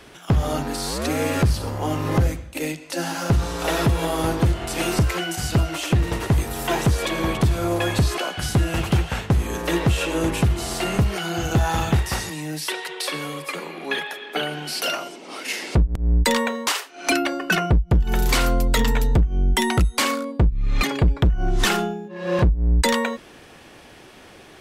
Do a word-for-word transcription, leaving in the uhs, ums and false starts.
Honesty is a one-way gate to hell. I wanna taste consumption, breathe faster to waste oxygen. Hear the children sing aloud. It's music till the wick burns out.